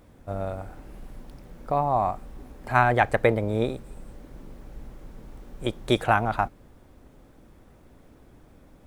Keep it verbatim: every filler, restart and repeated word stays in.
เอ่อก็ถ้าอยากจะเป็นอย่างนี้อีกกี่ครั้งอะครับ